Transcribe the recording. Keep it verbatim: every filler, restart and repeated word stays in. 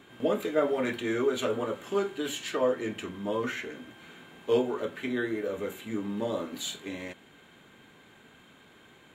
One thing I want to do is I want to put this chart into motion over a period of a few months, and